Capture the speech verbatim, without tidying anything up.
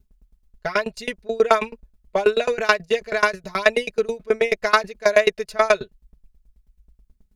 काञ्चीपुरम पल्लव राज्यक राजधानीक रूपमे काज करैत छल।